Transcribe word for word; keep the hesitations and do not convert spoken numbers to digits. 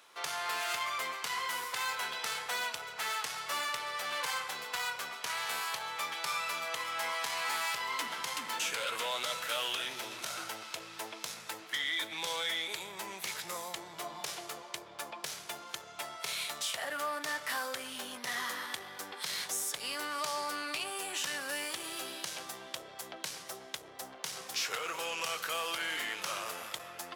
Червона калина під моїм вікном, червона калина, символ мій живий. Червона калина